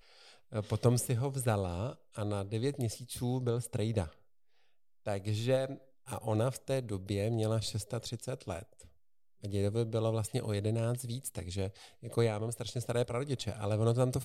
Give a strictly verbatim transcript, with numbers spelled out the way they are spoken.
Potom si ho vzala a na devět měsíců byl strejda. Takže a ona v té době měla třicet šest let. A dědovi bylo vlastně o jedenáct víc, takže jako já mám strašně staré prarodiče, ale ono tam to